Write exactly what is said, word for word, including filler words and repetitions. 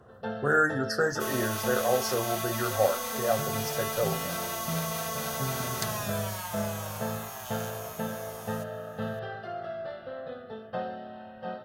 Where your treasure is, there also will be your heart, the alchemist had told him.